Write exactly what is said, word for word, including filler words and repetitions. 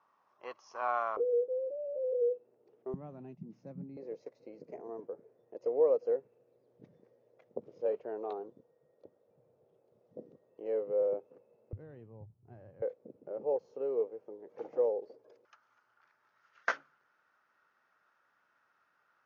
It's, uh... around the nineteen seventies or sixties, can't remember. It's a Wurlitzer. This is how you turn it on. You have a variable, uh, a, a whole slew of different controls.